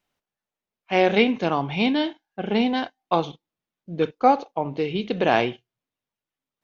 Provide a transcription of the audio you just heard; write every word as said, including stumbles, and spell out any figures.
Hy rint deromhinne rinne as de kat om de hite brij.